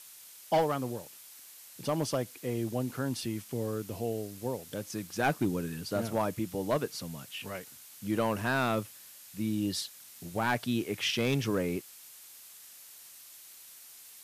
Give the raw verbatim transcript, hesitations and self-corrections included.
all around the world. It's almost like a one currency for the whole world. That's exactly what it is. That's yeah. why people love it so much. Right. You don't have these wacky exchange rate